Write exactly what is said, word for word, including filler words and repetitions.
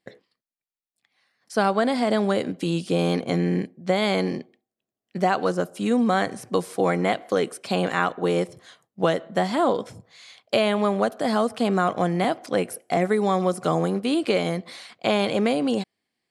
So I went ahead and went vegan, and then that was a few months before Netflix came out with What the Health. And when What the Health came out on Netflix, everyone was going vegan, and it made me